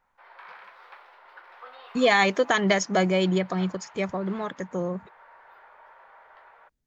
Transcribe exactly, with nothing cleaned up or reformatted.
Iya, itu tanda sebagai dia pengikut setia Voldemort itu.